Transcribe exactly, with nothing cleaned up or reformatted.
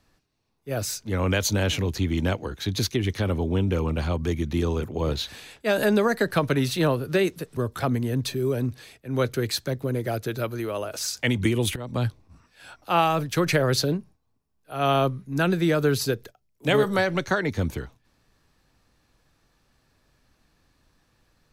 Yes. You know, and that's national T V networks. It just gives you kind of a window into how big a deal it was. Yeah, and the record companies, you know, they, they were coming into and, and what to expect when they got to W L S. Any Beatles drop by? Uh, George Harrison. Uh, none of the others that... Never were, had McCartney come through.